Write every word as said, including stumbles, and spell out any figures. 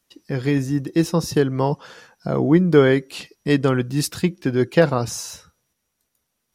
réside essentiellement à Windhoek et dans le district de Keras.